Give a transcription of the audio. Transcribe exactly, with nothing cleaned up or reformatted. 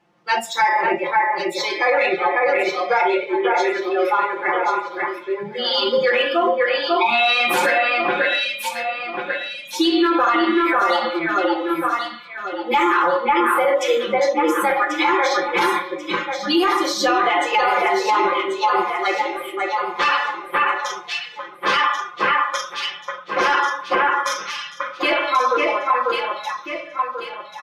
Let's try it with your heart. Let's shake our ankle. Ready. Brush your heels off the ground. Lean with your ankle, your ankle, and straight. Keep your body, your body, your body. Now, instead of taking two separate actions, we have to shove that together, that together, together, like that, like that. Get comfortable, get comfortable, get comfortable.